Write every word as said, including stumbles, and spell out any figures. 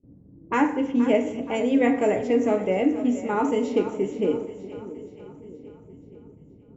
Asked if he has any recollections of them, he smiles and shakes his head.